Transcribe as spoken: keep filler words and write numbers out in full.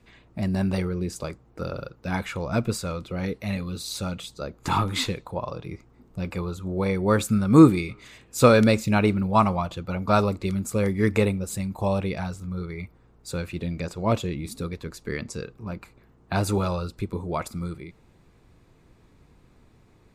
and then they released like the, the actual episodes, right? And it was such like dog shit quality. Like, it was way worse than the movie. So it makes you not even want to watch it. But I'm glad, like, Demon Slayer, you're getting the same quality as the movie. So if you didn't get to watch it, you still get to experience it, like, as well as people who watch the movie.